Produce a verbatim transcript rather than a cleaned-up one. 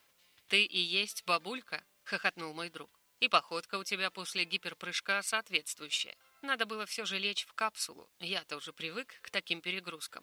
«Ты и есть бабулька?» — хохотнул мой друг. «И походка у тебя после гиперпрыжка соответствующая. Надо было все же лечь в капсулу. Я-то уже привык к таким перегрузкам».